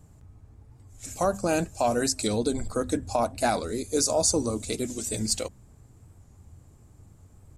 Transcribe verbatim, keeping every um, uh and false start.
Parkland Potters Guild and Crooked Pot Gallery is also located within Stouffville.